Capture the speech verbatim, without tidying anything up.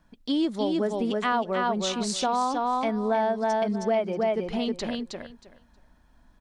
Evil, Evil was the was hour, the hour when she when saw, saw and loved and, loved and wedded, wedded the painter. The painter.